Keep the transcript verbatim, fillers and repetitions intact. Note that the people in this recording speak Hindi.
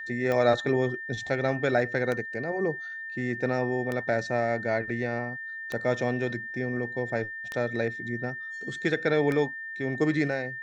चाहिए। और आजकल वो इंस्टाग्राम पे लाइफ वगैरह देखते हैं ना वो लोग, कि इतना वो मतलब पैसा, गाड़ियाँ, चकाचौंध जो दिखती है उन लोग को, फाइव स्टार लाइफ जीना, तो उसके चक्कर में वो लोग कि उनको भी जीना है।